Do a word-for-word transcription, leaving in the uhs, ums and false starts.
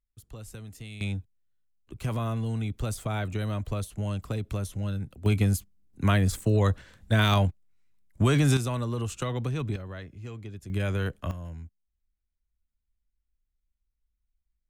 was plus seventeen. Kevon Looney plus five. Draymond plus one. Klay plus one. Wiggins minus four. Now, Wiggins is on a little struggle, but he'll be all right. He'll get it together. Um,